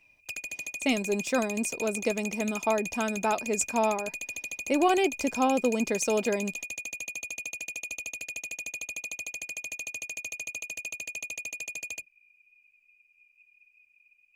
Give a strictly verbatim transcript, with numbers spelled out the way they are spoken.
Sam's insurance was giving him a hard time about his car. They wanted to call the Winter Soldier and